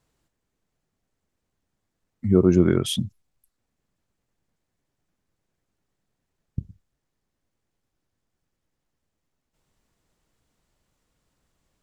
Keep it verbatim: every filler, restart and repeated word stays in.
Yorucu diyorsun.